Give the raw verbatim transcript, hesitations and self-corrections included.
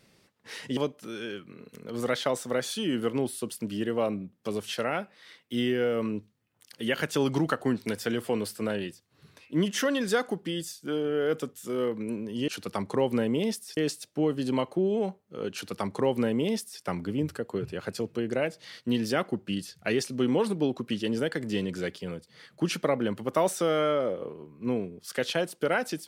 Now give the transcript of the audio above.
Я вот э, возвращался в Россию, вернулся, собственно, в Ереван позавчера, и э, я хотел игру какую-нибудь на телефон установить. Ничего нельзя купить. Этот, есть что-то там «Кровная месть». Есть по Ведьмаку что-то там «Кровная месть», там Гвинт какой-то. Я хотел поиграть. Нельзя купить. А если бы можно было купить, я не знаю, как денег закинуть. Куча проблем. Попытался, ну, скачать, спиратить.